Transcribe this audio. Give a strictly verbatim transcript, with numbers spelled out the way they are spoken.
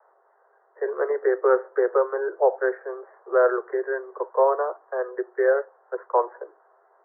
In many papers, paper mill operations were located in Kaukauna and De Pere, Wisconsin.